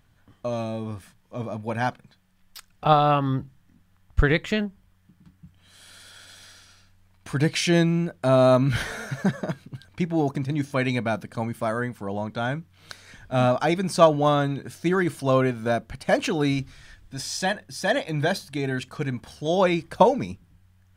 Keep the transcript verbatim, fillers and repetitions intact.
of of, of what happened. Um, prediction. Prediction. Um, people will continue fighting about the Comey firing for a long time. Uh, I even saw one theory floated that potentially the Senate, Senate investigators could employ Comey